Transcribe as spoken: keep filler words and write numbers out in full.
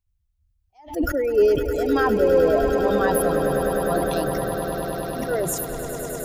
At the crib, in my bed, on my phone, on Anchor. Chris.